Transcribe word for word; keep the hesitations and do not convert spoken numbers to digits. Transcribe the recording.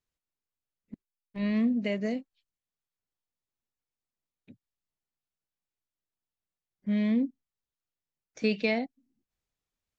हम्म, दे दे। हम्म। ठीक है।